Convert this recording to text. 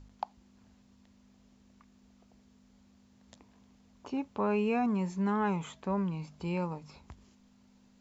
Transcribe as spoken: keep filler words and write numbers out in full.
типа я не знаю что мне сделать